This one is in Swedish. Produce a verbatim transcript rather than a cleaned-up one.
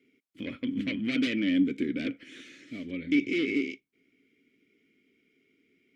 vad, vad det nu än betyder. Ja, vad det... I, i,